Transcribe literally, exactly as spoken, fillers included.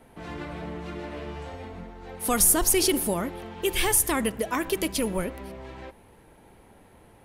For Substation four, it has started the architecture work